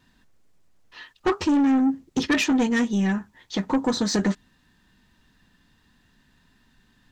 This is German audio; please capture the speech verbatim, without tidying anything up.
Okay, Mom, ich bin schon länger hier. Ich habe Kokosnüsse gefunden.